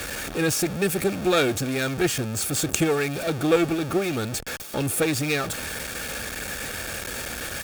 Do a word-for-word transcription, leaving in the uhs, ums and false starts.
in a significant blow to the ambitions for securing a global agreement on phasing out